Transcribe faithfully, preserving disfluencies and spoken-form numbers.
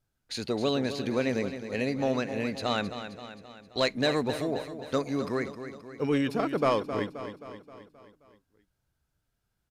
Because their willingness to do anything at any moment, at any time, like never before. Don't you agree? When you talk about like,